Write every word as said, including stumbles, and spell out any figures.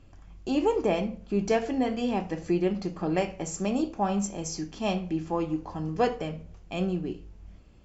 Even then, you definitely have the freedom to collect as many points as you can before you convert them anyway